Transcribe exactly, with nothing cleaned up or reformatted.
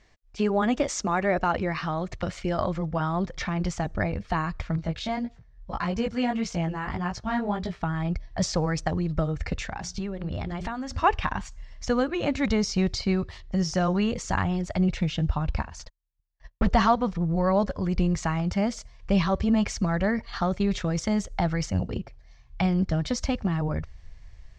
Do you want to get smarter about your health but feel overwhelmed trying to separate fact from fiction? Well, I deeply understand that, and that's why I want to find a source that we both could trust, you and me, and I found this podcast. So let me introduce you to the Zoe Science and Nutrition podcast. With the help of world-leading scientists, they help you make smarter, healthier choices every single week. And don't just take my word